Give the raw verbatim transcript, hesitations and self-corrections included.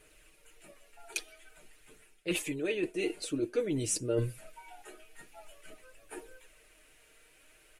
Elle fut noyautée sous le communisme.